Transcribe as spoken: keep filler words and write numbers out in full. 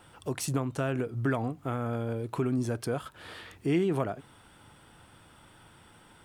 occidental, blanc, euh, colonisateur. Et voilà.